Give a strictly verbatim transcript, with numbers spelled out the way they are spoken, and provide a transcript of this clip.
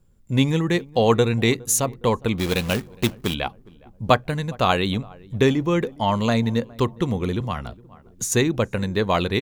നിങ്ങളുടെ ഓഡറിന്റെ സബ്ടോട്ടൽ വിവരങ്ങൾ ടിപ്പില്ല, ബട്ടണിന് താഴെയും ഡെലിവേഡ് ഓൺലൈനിന് തൊട്ടുമുകളിലുമാണ്, സേവ് ബട്ടണിന്റെ വളരെ